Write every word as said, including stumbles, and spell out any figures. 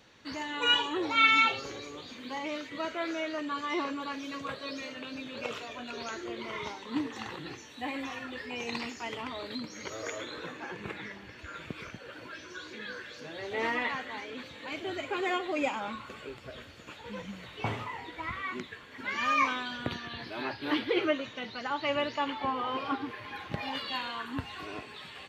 Dahil watermelon na ngayon, marami ng watermelon, namimigay po ako ng watermelon. Dahil mainit ngayon ng panahon. Ay, ito, ikaw na lang kuya, oh. Salamat. Salamat na. Baliktad pala. Okay, welcome po. Welcome.